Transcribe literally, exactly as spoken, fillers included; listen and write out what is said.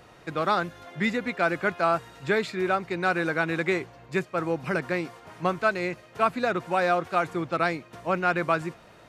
के दौरान बीजेपी कार्यकर्ता जय श्री राम के नारे लगाने लगे, जिस पर वो भड़क गईं। ममता ने काफिला रुकवाया और कार से उतर आईं और नारेबाजी